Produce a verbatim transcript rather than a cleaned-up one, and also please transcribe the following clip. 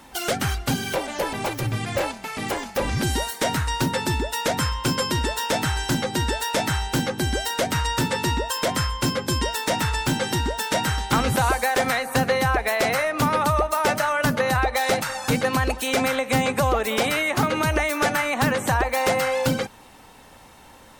हम सागर में सद आ गए, महोबा दौड़त आ गए, इत मन की मिल गई गोरी, हम मनई मनई हर्षा गए।